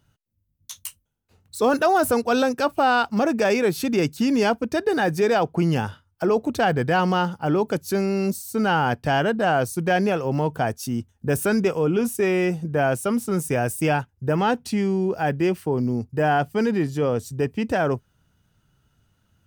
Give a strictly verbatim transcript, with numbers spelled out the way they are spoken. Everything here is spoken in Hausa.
Tsohon ɗan wasan ƙwallon ƙafa marigayi Rashid Yakini ya fitar da Najeriya kunya a lokuta da dama a lokacin suna tare da su Daniel Amokachi da Sunday Oliseh da Samson Siasia da Matthew Adefonu da Finidi George da Peter Ruf.